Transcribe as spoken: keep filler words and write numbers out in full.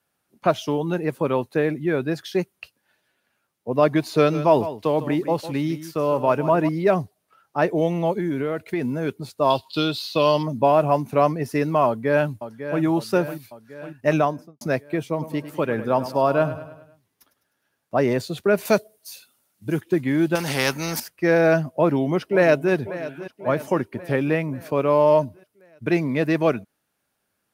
personer i forhold til jødisk skikk. Og da Guds sønn valgte å bli oss lik, så var det Maria, ei ung og urørt kvinne uten status, som bar han fram i sin mage, og Josef, en landssnekker som fikk foreldreansvaret. Da Jesus ble født, brukte Gud en hedensk og romersk leder og en folketelling for å bringe de vordene